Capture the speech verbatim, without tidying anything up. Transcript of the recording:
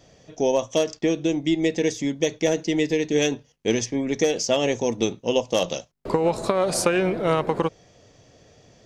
Коваққа төрден bir метр сүйілбәкке сантиметр түйен республика саң рекордын олықтады. Коваққа сайын прокурор